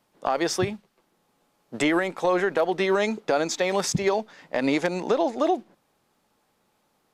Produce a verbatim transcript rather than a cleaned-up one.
obviously. D-ring closure, double D-ring, done in stainless steel, and even little, little